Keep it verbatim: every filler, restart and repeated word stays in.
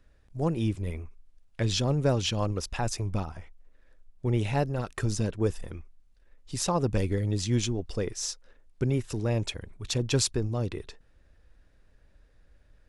One evening, as Jean Valjean was passing by, when he had not Cosette with him, he saw the beggar in his usual place, beneath the lantern which had just been lighted.